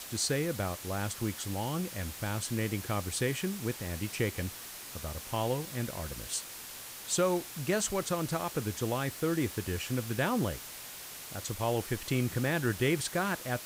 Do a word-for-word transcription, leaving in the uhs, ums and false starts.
to say about last week's long and fascinating conversation with Andy Chaikin about Apollo and Artemis. So, guess what's on top of the July thirtieth edition of the Downlink? That's Apollo fifteen Commander Dave Scott at